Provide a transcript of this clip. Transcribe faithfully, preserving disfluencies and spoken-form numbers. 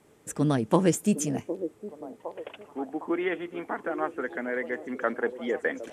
cu noi, povestiți-ne! Cu bucurie și din partea noastră că ne regăsim ca între prieteni.